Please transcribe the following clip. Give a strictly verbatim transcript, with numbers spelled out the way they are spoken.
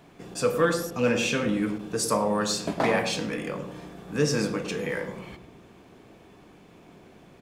So first, I'm going to show you the Star Wars reaction video. This is what you're hearing.